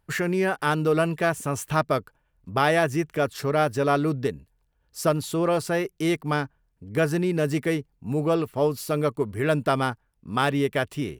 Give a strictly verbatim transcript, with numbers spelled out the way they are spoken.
रोशनीय आन्दोलनका संस्थापक बायाजिदका छोरा जलालुद्दिन सन् सोह्र सय एकमा गजनी नजिकै मुगल फौजसँगको भिडन्तमा मारिएका थिए।